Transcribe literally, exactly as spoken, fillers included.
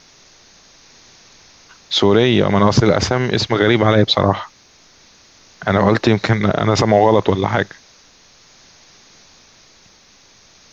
سورية، ما انا اصل الاسامي اسم غريب عليا بصراحة. انا قلت يمكن انا سامعه غلط ولا حاجة.